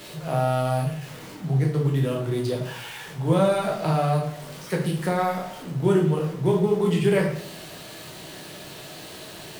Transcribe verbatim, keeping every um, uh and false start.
uh, mungkin tumbuh di dalam gereja. Gue uh, ketika gue gue gue gue jujur ya,